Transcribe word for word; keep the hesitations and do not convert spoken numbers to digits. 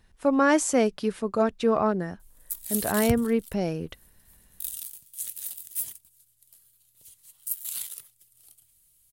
For my sake you forgot your honor, and I am repaid.